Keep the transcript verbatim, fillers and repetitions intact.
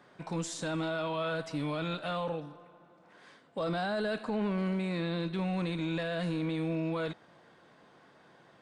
ملك السماوات والأرض وما لكم من دون الله من ولي